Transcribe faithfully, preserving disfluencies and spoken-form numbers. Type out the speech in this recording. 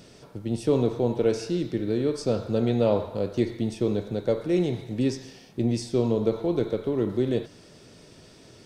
В Пенсионный фонд России передается номинал тех пенсионных накоплений без инвестиционного дохода, которые были